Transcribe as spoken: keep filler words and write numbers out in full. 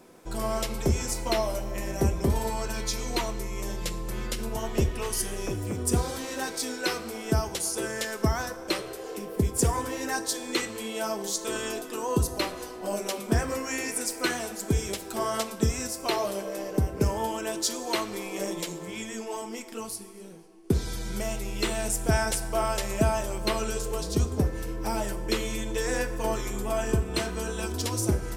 Come this far, and I know that you want me, and you need to want me closer. If you tell me that you love me, I will say it right back. If you tell me that you need me, I will stay close by. All our memories as friends, we have come this far, and I know that you want me, and you really want me closer, yeah. Many years passed by, I have always watched you cry. I have been there for you, I have never left your side.